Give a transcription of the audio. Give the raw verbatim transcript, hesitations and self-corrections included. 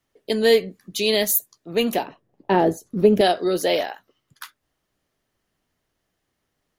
in the genus Vinca as Vinca rosea.